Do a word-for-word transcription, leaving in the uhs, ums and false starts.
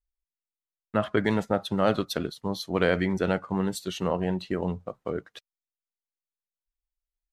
Nach Beginn des Nationalsozialismus wurde er wegen seiner kommunistischen Orientierung verfolgt.